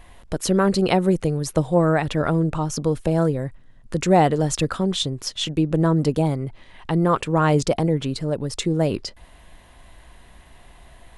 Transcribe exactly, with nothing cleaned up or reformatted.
But surmounting everything was the horror at her own possible failure, the dread lest her conscience should be benumbed again, and not rise to energy till it was too late.